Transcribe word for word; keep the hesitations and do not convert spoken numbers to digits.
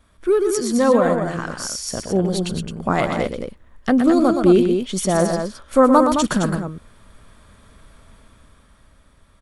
"Prudence is nowhere in the house," said Ormiston quietly, "and will not be, she says, for a month to come.